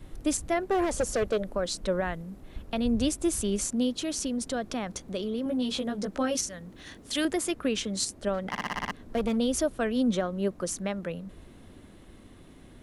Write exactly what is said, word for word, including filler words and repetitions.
Distemper has a certain course to run, and in this disease, nature seems to attempt the elimination of the poison through the secretions thrown by the nasopharyngeal mucous membrane.